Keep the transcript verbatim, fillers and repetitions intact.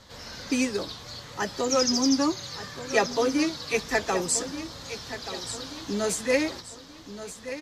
Pido a todo el mundo que apoye esta causa, nos dé, nos dé